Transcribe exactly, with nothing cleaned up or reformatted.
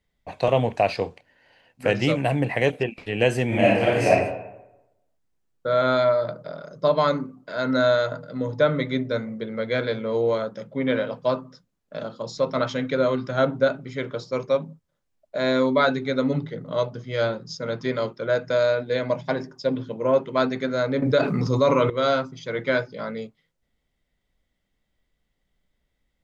محترم وبتاع شغل. فدي من بالظبط. اهم الحاجات اللي لازم نركز عليها. فطبعا أنا مهتم جدا بالمجال اللي هو تكوين العلاقات، آه، خاصة عشان كده قلت هبدأ بشركة ستارت اب. آه، وبعد كده ممكن أقضي فيها سنتين أو ثلاثة اللي هي مرحلة اكتساب الخبرات، وبعد كده نبدأ نتدرج بقى في الشركات يعني.